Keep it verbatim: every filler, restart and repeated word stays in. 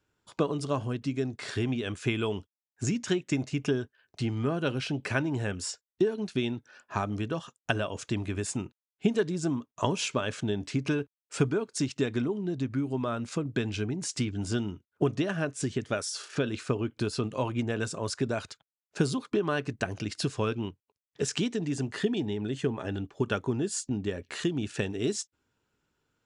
Bei unserer heutigen Krimi-Empfehlung. Sie trägt den Titel »Die mörderischen Cunninghams«. Irgendwen haben wir doch alle auf dem Gewissen. Hinter diesem ausschweifenden Titel verbirgt sich der gelungene Debütroman von Benjamin Stevenson. Und der hat sich etwas völlig Verrücktes und Originelles ausgedacht. Versucht mir mal gedanklich zu folgen. Es geht in diesem Krimi nämlich um einen Protagonisten, der Krimi-Fan ist